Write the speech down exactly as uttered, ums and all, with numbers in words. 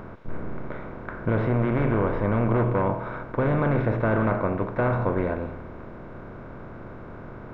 Los individuos en un grupo pueden manifestar una conducta jovial.